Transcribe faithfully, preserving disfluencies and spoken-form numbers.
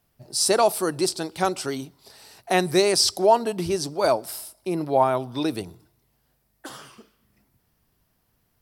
set off for a distant country and there squandered his wealth in wild living.